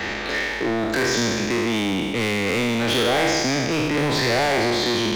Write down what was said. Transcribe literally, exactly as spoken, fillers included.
o crescimento que teve é, em Minas Gerais, né, em termos reais, ou seja,